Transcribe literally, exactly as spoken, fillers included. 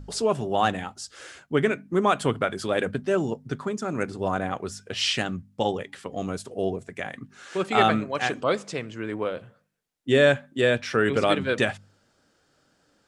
also have lineouts. We're gonna we might talk about this later, but the Queensland Reds lineout was a shambolic for almost all of the game. Well, if you go um, back and watch and, it, both teams really were. Yeah, yeah, true. But I'm definitely